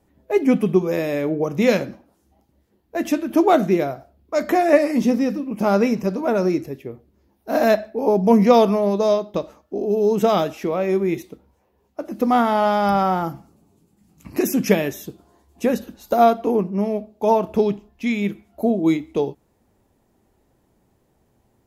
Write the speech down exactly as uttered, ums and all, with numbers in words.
E giunto dove un guardiano. E ci ho detto, guardia, ma che c'è tutta la ditta, dove la ditta? Cioè? Eh, oh, buongiorno, dottore, oh, saccio, hai visto? Ha detto, ma che è successo? C'è stato un cortocircuito.